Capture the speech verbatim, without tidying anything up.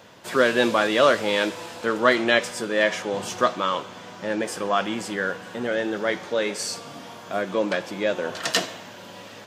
threaded in by the other hand, they're right next to the actual strut mount, and it makes it a lot easier, and they're in the right place uh, going back together.